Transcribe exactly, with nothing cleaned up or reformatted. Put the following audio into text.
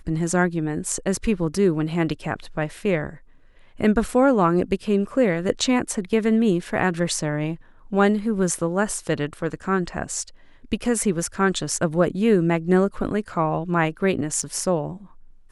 in his arguments, as people do when handicapped by fear, and before long it became clear that chance had given me for adversary one who was the less fitted for the contest, because he was conscious of what you magniloquently call my greatness of soul.